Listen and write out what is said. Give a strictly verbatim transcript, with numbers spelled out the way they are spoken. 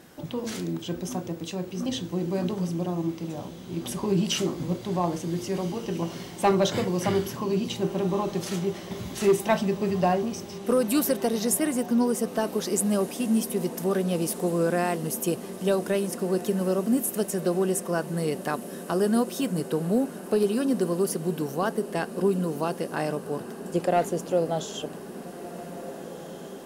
То вже писати я почала пізніше, бо я довго збирала матеріал і психологічно готувалася до цієї роботи, бо саме важке було саме психологічно перебороти в собі цей страх і відповідальність. Продюсер та режисер зіткнулися також із необхідністю відтворення військової реальності. Для українського кіновиробництва це доволі складний етап, але необхідний, тому в павільйоні довелося будувати та руйнувати аеропорт. Декорації строїв наш